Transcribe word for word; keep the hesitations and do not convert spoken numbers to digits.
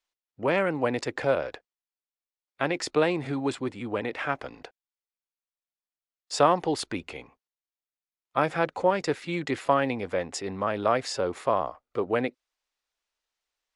Where and when it occurred. And explain who was with you when it happened. Sample speaking. I've had quite a few defining events in my life so far, but when it